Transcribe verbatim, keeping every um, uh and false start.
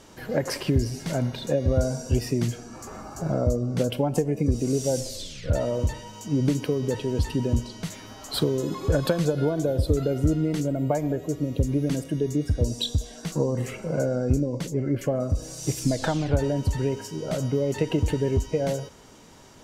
excuse I'd ever received. Uh, that once everything is delivered, uh, you're being told that you're a student. So at times I'd wonder, so does it mean when I'm buying the equipment I'm given a student discount? Or, uh, you know, if, if, uh, if my camera lens breaks, uh, do I take it to the repair